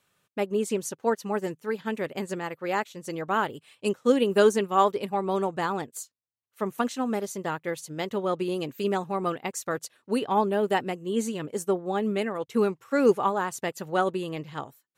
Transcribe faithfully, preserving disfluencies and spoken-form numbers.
Magnesium supports more than three hundred enzymatic reactions in your body, including those involved in hormonal balance. From functional medicine doctors to mental well-being and female hormone experts, we all know that magnesium is the one mineral to improve all aspects of well-being and health.